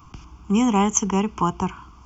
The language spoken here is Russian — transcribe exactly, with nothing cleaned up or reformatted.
мне нравится гарри поттер